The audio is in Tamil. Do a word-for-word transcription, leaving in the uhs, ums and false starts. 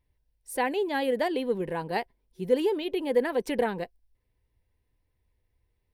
சனி, ஞாயிறு தான் லீவு விடுறாங்க, இதுலயும் மீட்டிங் எதுனா வச்சிடுறாங்க.